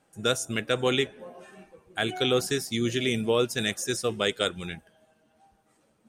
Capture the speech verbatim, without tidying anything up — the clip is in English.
Thus, metabolic alkalosis usually involves an excess of bicarbonate.